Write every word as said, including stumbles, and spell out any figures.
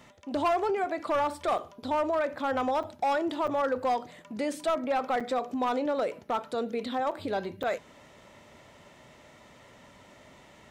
ধৰ্মনিৰপেক্ষ ৰাষ্ট্ৰত ধৰ্ম ৰক্ষাৰ নামত অইন ধৰ্মৰ লোকক ডিষ্টাৰ্ব দিয়া কাৰ্যক মানি নলয় প্ৰাক্তন বিধায়ক শিলাদিত্যই